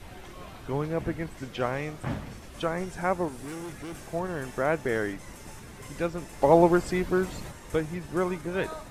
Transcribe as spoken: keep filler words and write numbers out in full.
Going up against the Giants, Giants have a really good corner in Bradbury. He doesn't follow receivers, but he's really good.